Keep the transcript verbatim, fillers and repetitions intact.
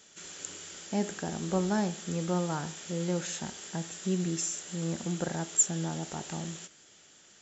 Эдгар, была не была, Леша, отъебись, мне убраться надо потом.